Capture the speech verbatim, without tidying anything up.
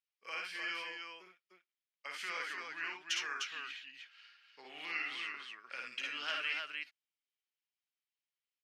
I feel, I feel like a real turkey, a loser, and do you have any